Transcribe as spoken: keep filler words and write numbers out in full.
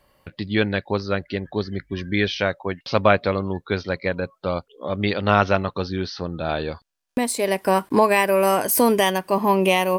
Így jönnek hozzánk ilyen kozmikus bírság, hogy szabálytalanul közlekedett a, a, a nászának az űrszondája. Mesélek a magáról a szondának a hangjáról.